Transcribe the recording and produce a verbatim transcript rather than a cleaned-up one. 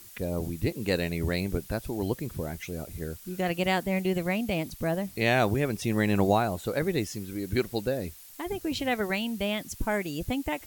Uh, we didn't get any rain, but that's what we're looking for actually out here. You got to get out there and do the rain dance, brother. Yeah, we haven't seen rain in a while, so every day seems to be a beautiful day. I think we should have a rain dance party. You think that